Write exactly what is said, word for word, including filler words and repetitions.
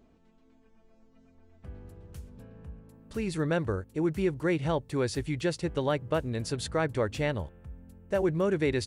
Please remember, it would be of great help to us if you just hit the like button and subscribe to our channel. That would motivate us